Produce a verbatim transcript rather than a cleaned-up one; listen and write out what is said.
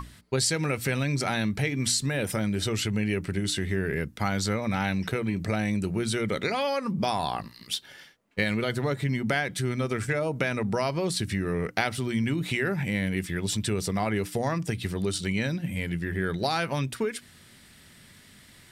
With similar feelings, I am Peyton Smith. I am the social media producer here at Paizo, and I am currently playing the Wizard Lord Barnes. And we'd like to welcome you back to another show, Band of Bravos. If you're absolutely new here, and if you're listening to us on audio form, thank you for listening in. And if you're here live on Twitch,